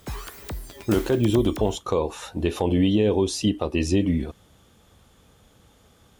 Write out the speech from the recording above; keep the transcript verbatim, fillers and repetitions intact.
Le cas du zoo de Pont-Scorff, défendu hier aussi par des élus.